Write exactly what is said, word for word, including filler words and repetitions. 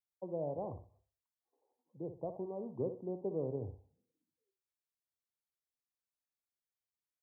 å være. Dette kunne jo godt lete være.